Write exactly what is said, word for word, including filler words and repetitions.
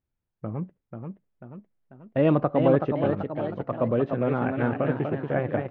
فهمت فهمت فهمت. هي ما تقبلتش الكلام ده، ما تقبلتش ان انا احنا نفركش وبتاع. هي كانت